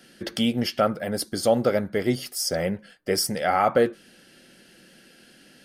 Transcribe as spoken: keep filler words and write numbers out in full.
wird Gegenstand eines besonderen Berichts sein, dessen Erarbeitung